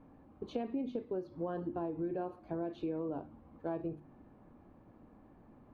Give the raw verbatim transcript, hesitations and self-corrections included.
The championship was won by Rudolf Caracciola, driving